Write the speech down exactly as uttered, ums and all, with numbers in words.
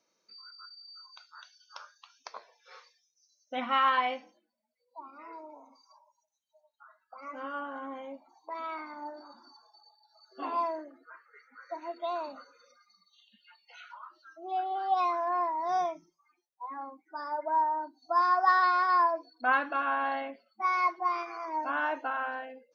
Say hi. Bye. Bye. Bye. Bye. Bye bye. Bye bye. Bye bye.